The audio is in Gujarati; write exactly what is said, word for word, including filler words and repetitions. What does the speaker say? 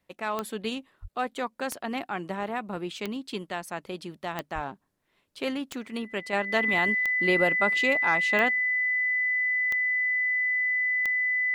દાયકાઓ સુધી અચોક્કસ અને અણધાર્યા ભવિષ્યની ચિંતા સાથે જીવતા હતા. છેલ્લી ચૂંટણી પ્રચાર દરમિયાન લેબર પક્ષે આ શરત